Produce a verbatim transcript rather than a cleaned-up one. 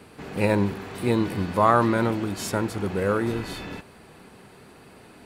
And in environmentally sensitive areas,